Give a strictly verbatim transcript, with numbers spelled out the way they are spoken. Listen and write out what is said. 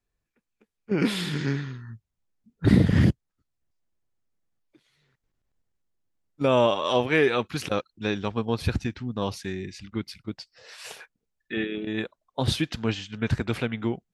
Non, en vrai, en plus, là, il a énormément de fierté et tout. Non, c'est c'est le GOAT, c'est le GOAT. Et ensuite, moi, je le mettrais Doflamingo.